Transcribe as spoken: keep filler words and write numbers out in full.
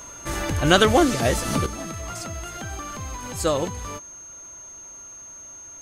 Another one, guys. Another one. Awesome. So,